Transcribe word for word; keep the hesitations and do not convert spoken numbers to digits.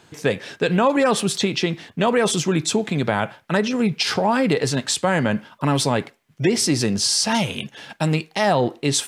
thing that nobody else was teaching, nobody else was really talking about. And I just really tried it as an experiment. And I was like, this is insane. And the L is